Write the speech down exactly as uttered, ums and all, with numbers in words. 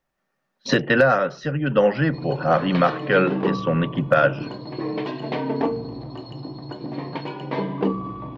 C'était là un sérieux danger pour Harry Markel et son équipage.